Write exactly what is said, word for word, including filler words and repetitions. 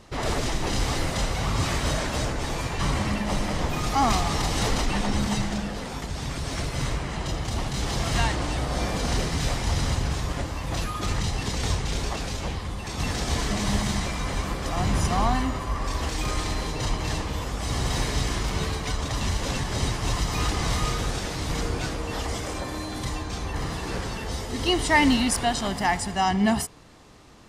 Keeps trying to use special attacks without enough